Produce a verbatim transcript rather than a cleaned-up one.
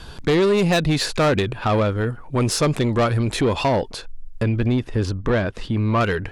Barely had he started, however, when something brought him to a halt, and beneath his breath he muttered